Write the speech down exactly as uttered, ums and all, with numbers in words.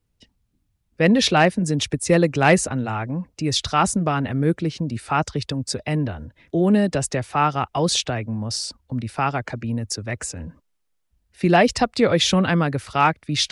Wendeschleifen sind spezielle Gleisanlagen, die es Straßenbahnen ermöglichen, die Fahrtrichtung zu ändern, ohne dass der Fahrer aussteigen muss, um die Fahrerkabine zu wechseln. Vielleicht habt ihr euch schon einmal gefragt, wie